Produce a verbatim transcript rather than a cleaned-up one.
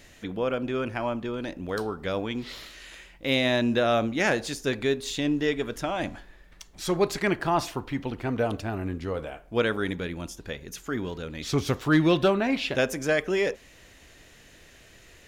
what I'm doing, how I'm doing it, and where we're going. And, um, yeah, it's just a good shindig of a time. So what's it going to cost for people to come downtown and enjoy that? Whatever anybody wants to pay. It's a free will donation. So it's a free will donation. That's exactly it.